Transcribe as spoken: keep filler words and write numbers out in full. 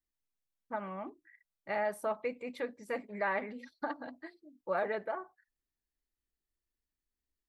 Tamam. Ee, sohbet de çok güzel ilerliyor bu arada.